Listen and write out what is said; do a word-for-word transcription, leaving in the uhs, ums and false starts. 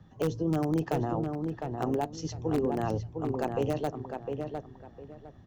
És d'una única nau, amb l'absis poligonal, amb capelles laterals.